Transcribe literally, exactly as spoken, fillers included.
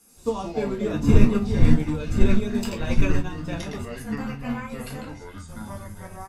तो आपको वीडियो अच्छी लगी होगी, वीडियो अच्छी लगी हो तो लाइक कर देना, चैनल को